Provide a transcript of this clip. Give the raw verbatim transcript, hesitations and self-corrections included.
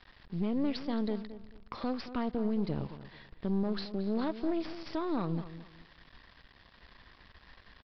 Then there sounded, close by the window, the most lovely song